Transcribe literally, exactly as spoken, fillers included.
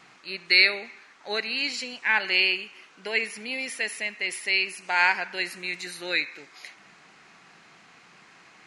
e deu origem à Lei dois mil e sessenta e seis barra dois mil e dezoito,